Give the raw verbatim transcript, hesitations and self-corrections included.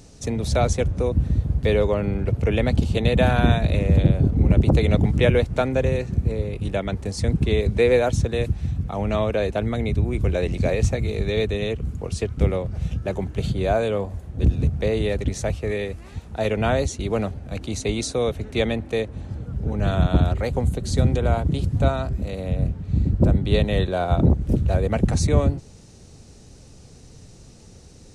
siendo usada, ¿cierto? Pero con los problemas que genera eh, una pista que no cumplía los estándares eh, y la mantención que debe dársele a una obra de tal magnitud y con la delicadeza que debe tener, por cierto, lo, la complejidad de lo, del despegue y aterrizaje de aeronaves. Y bueno, aquí se hizo efectivamente una reconfección de la pista, eh, también eh, la, la demarcación.